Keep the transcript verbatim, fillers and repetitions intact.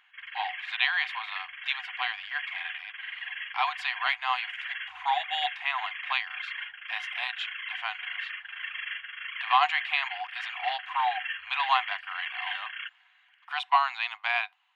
Well, Zedarius was a Defensive Player of the Year candidate. I would say right now you have three Pro Bowl talent players as edge defenders. Devondre Campbell is an all-pro middle linebacker right now. Yep. Chris Barnes ain't a bad